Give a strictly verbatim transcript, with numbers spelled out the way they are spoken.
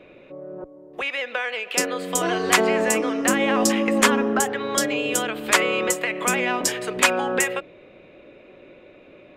We've been burning candles for the legends, ain't gon' die out. It's not about the money or the fame, it's that cry out. Some people beg for